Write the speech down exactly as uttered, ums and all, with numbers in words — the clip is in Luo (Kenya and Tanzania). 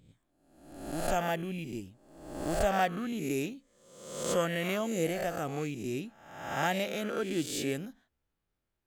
Utamaduni Day. Utamaduni Day chon ne ong'ere kaka Moi Day, mane en odiochieng'